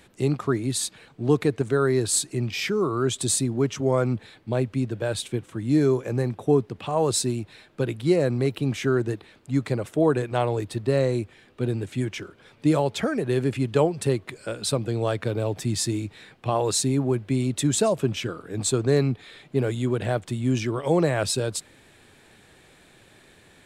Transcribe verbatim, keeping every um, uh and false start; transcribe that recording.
increase, look at the various insurers to see which one might be the best fit for you, and then quote the policy. But again, making sure that you can afford it not only today, but in the future. The alternative, if you don't take uh, something like an L T C policy, would be to self-insure. And so then, you know, you would have to use your own assets